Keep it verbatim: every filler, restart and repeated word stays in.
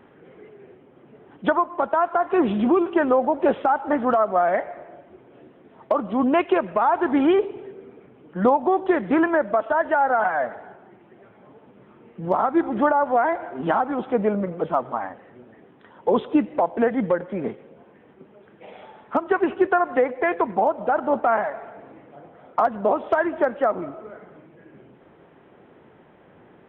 जब वो पता था कि हिजबुल के लोगों के साथ में जुड़ा हुआ है और जुड़ने के बाद भी लोगों के दिल में बसा जा रहा है, वहां भी जुड़ा हुआ है, यहां भी उसके दिल में बसा हुआ है, और उसकी पॉपुलैरिटी बढ़ती गई। हम जब इसकी तरफ देखते हैं तो बहुत दर्द होता है। आज बहुत सारी चर्चा हुई,